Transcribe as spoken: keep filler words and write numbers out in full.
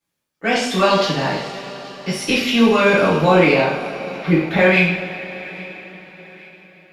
Rest well tonight, as if you were a warrior preparing